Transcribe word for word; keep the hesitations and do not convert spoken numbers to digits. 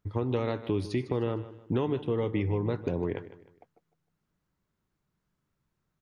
امکان دارد دزدی کنم، نام تو را بی حرمت نمایم.